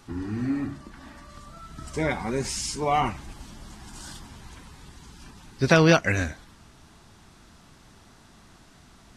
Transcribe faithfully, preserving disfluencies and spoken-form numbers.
嗯，这俩的丝袜，这带有眼儿呢。